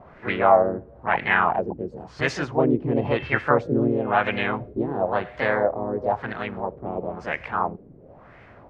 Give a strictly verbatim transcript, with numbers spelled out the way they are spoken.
we are right now as a business. This is when you kind of hit your first million in revenue. Yeah, like there are definitely more problems that come